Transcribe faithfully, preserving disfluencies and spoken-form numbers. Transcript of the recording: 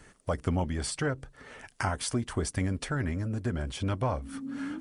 like the Mobius strip, actually twisting and turning in the dimension above,